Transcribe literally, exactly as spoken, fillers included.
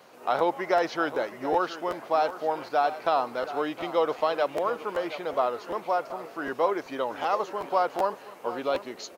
I hope you guys heard that. your swim platforms dot com. That's where you can go to find out more information about a swim platform for your boat if you don't have a swim platform, or if you'd like to experience